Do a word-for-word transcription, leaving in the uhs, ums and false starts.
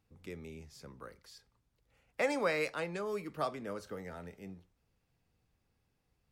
Give me some breaks. Anyway, I know you probably know what's going on in